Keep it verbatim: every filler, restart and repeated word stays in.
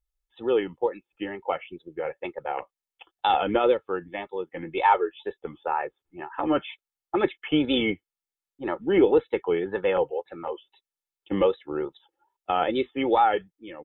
some really important steering questions we've got to think about. Uh, another, for example, is going to be average system size. You know, how much how much P V, you know, realistically is available to most to most roofs. Uh, and you see why, you know,